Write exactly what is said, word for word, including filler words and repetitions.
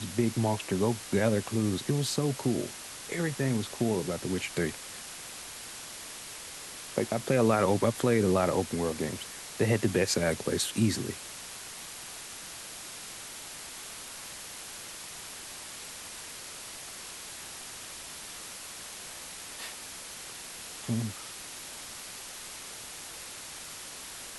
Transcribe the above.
big monster, go gather clues. It was so cool. Everything was cool about The Witcher three. Like I play a lot of open, I played a lot of open world games. They had the best side quests easily. Hmm.